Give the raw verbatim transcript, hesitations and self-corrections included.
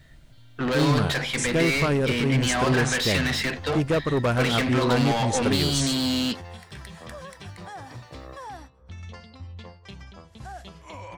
Luego ChatGPT eh, tenía otras versiones, ¿cierto? Por ejemplo, como Omni.